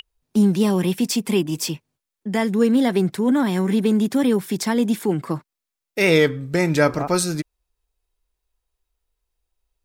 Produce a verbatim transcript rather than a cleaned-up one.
In via Orefici tredici. Dal duemilaventuno è un rivenditore ufficiale di Funko. E Benja, a proposito di